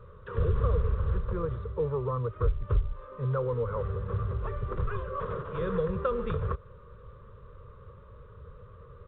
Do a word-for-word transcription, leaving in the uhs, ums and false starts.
This village is overrun with refugees, and no one will help them. 结盟当地